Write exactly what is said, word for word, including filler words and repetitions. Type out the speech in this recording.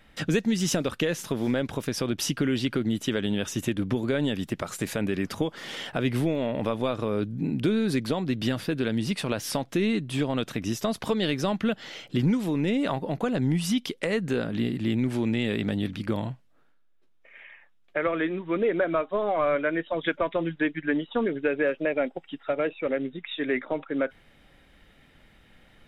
Vous êtes musicien d'orchestre, vous-même professeur de psychologie cognitive à l'Université de Bourgogne, invité par Stéphane Deletreau. Avec vous, on va voir deux exemples des bienfaits de la musique sur la santé durant notre existence. Premier exemple, les nouveau-nés. En, en quoi la musique aide les, les nouveau-nés, Emmanuel Bigan ? Alors les nouveau-nés, même avant euh, la naissance, j'ai pas entendu le début de l'émission, mais vous avez à Genève un groupe qui travaille sur la musique chez les grands prématurés.